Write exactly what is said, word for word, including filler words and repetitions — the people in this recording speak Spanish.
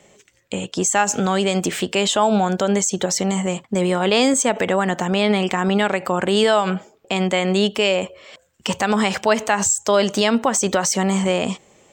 Eh, quizás no identifiqué yo un montón de situaciones de, de violencia, pero bueno, también en el camino recorrido entendí que, que estamos expuestas todo el tiempo a situaciones de,